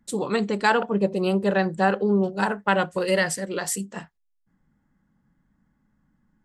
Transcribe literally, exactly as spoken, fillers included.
sumamente caro porque tenían que rentar un lugar para poder hacer la cita.